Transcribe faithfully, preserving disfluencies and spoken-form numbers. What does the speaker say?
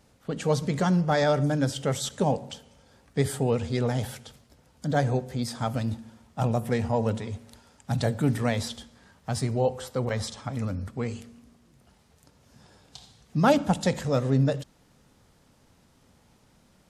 which was begun by our Minister Scott before he left. And I hope he's having a lovely holiday and a good rest as he walks the West Highland Way. My particular remit